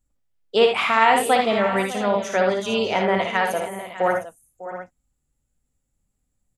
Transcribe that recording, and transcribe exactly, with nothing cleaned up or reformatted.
it has like an original trilogy, and then it has a fourth fourth